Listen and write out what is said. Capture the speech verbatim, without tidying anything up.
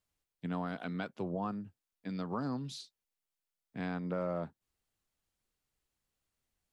you know, I, I met the one in the rooms, and uh,